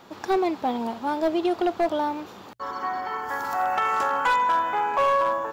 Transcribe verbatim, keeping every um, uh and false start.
Comment பண்ணுங்கள். வாங்க வீடியோக்குள்ளே போகலாம்.